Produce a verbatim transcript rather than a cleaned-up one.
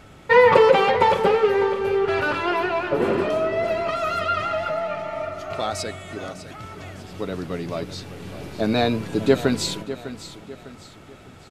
Classic, you know, what everybody likes. And then the difference, difference, difference.